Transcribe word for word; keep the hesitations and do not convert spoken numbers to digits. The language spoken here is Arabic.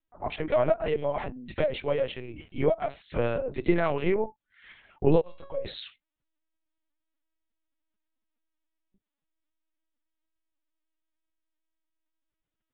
معرفش يرجع ولا لا، يبقى واحد دفاعي شويه عشان يوقف فيتينا او غيره، وضغط كويس.